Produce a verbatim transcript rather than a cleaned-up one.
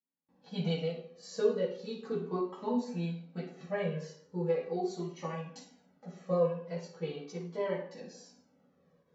He did it so that he could work closely with friends who had also joined the firm as creative directors.